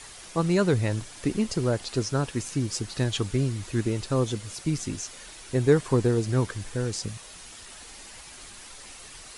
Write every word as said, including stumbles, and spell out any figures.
On the other hand, the intellect does not receive substantial being through the intelligible species, and therefore there is no comparison.